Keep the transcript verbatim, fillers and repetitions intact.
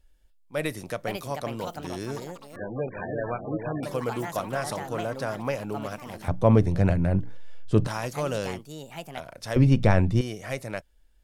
ไม่ได้ถึงกับเป็นข้อกำหนดหรือเงื่อนไขอะไรว่าถ้ามีคนมาดูก่อนหน้าสองคนแล้วจะไม่อนุมัตินะครับก็ไม่ถึงขนาดนั้นสุดท้ายก็เลยใช้วิธีการที่ให้ธนาคาร